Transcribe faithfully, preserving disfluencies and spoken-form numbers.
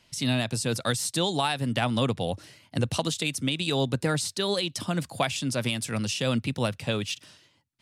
sixty-nine episodes are still live and downloadable, and the published dates may be old, but there are still a ton of questions I've answered on the show and people I've coached